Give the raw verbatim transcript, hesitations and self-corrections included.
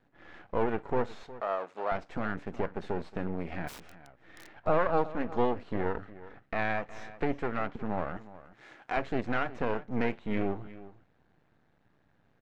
Over the course of the last two hundred fifty episodes, then we have. Our ultimate goal here at Faith-Driven Entrepreneur actually is not to make you